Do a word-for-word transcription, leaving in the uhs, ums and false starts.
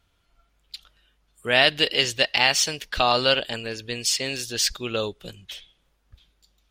Red is the accent colour and has been since the school opened.